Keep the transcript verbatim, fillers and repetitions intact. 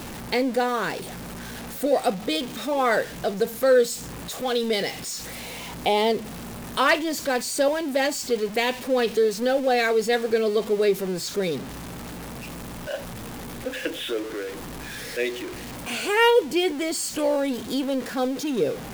and Guy for a big part of the first twenty minutes. And I just got so invested at that point, there's no way I was ever going to look away from the screen. That's so great. Thank you. How did this story even come to you?